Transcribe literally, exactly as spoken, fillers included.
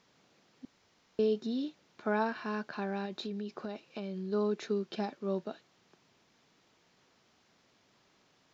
Lee Tjin Prabhakara Jimmy Quek and Loh Choo Kiat Robert